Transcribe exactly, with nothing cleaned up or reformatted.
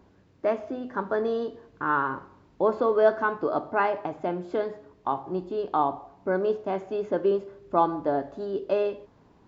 taxi company are also welcome to apply exemptions of niche or premise taxi service from the T A